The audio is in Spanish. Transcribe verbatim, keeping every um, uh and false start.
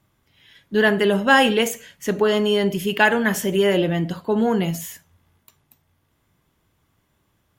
Durante los bailes se pueden identificar una serie de elementos comunes.